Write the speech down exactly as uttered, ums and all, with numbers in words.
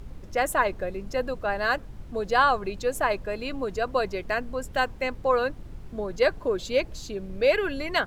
म्हज्या सायकलींच्या दुकानांत म्हज्या आवडीच्यो सायकली म्हज्या बजेटांत बसतात तें पळोवन म्हजे खोशयेक शीममेर उरलीना.